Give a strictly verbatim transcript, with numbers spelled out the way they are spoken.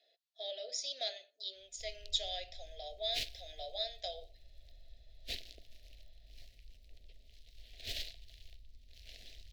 何老師問，現正在銅鑼灣銅鑼灣道。